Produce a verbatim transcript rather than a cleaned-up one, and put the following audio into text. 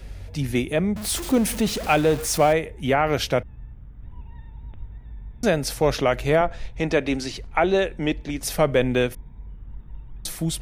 die W M zukünftig alle zwei Jahre statt. Konsensvorschlag her, hinter dem sich alle Mitgliedsverbände Fußball